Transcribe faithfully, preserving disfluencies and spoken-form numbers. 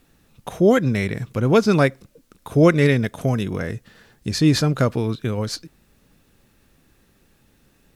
coordinating, but it wasn't like coordinating in a corny way. You see some couples, you know, it's,